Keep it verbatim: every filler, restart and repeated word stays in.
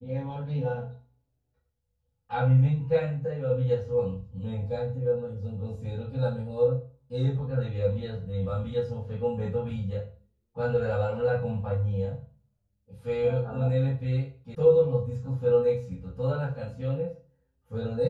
¿Quién va a olvidar? A mí me encanta ir a Villazón, me encanta ir a Villazón. Considero que la mejor época de Iván Villazón, de Iván Villazón fue con Beto Villa, cuando grabaron La Compañía. Fue un Ajá. L P que todos los discos fueron éxito, todas las canciones fueron